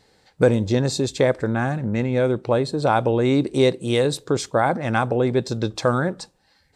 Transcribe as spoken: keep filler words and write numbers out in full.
But in Genesis chapter nine and many other places, I believe it is prescribed, and I believe it's a deterrent